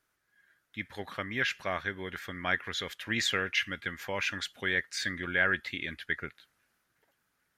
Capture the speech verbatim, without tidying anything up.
Die Programmiersprache wurde von Microsoft Research mit dem Forschungsprojekt Singularity entwickelt.